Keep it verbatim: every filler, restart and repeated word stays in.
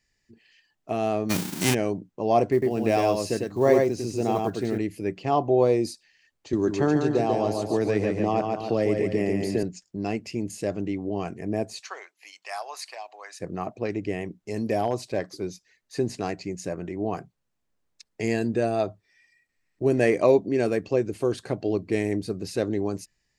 Um, you know, a lot of people, people in Dallas said, said, great, this, this is an opportunity for the Cowboys to return to, return to Dallas, Dallas where they have they not, not played a game, game since nineteen seventy-one. And that's true. The Dallas Cowboys have not played a game in Dallas, Texas since nineteen seventy-one. And uh, when they open, you know, they played the first couple of games of the seventy-one